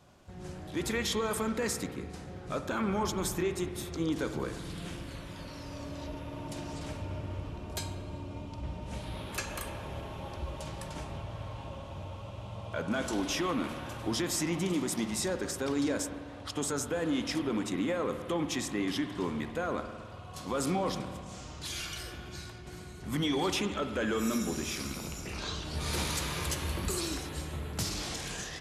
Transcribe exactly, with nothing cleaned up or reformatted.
Ведь речь шла о фантастике, а там можно встретить и не такое. Однако ученым уже в середине восьмидесятых стало ясно, что создание чудо-материала, в том числе и жидкого металла, возможно в не очень отдаленном будущем.